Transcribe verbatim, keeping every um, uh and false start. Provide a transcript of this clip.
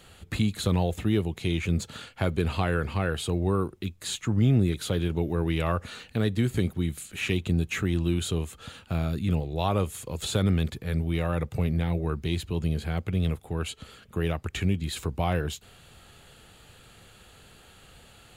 Peaks on all three of occasions have been higher and higher. So we're extremely excited about where we are. And I do think we've shaken the tree loose of, uh, you know, a lot of, of sentiment. And we are at a point now where base building is happening. And of course, great opportunities for buyers.